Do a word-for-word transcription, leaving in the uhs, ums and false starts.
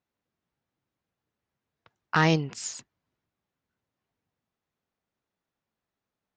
eins